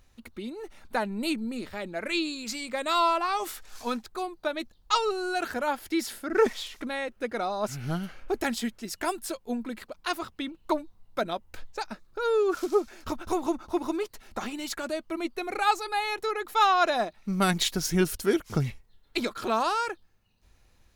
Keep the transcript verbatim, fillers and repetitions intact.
Ich bin dann nimm ich einen riesigen Anlauf und kumpe mit aller Kraft ins frisch gemähte Gras. Mhm. Und dann schüttle ich das ganze Unglück einfach beim Kumpen ab. So. Uh, komm, komm, komm, komm, komm mit. Da hinten ist gerade jemand mit dem Rasenmäher durchgefahren. Meinst du, das hilft wirklich? Ja, klar.